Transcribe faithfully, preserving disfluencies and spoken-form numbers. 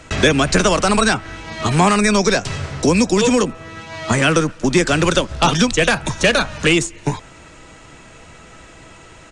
മറ്റടുത്ത വർത്താനം പറഞ്ഞ അമ്മാവനാണ് നീ നോക്കില്ല, കൊന്നു കുഴിച്ചു മൂടും. അയാളുടെ ഒരു പുതിയ കണ്ടുപിടുത്തം. ചേട്ടാ ചേട്ടാ പ്ലീസ്.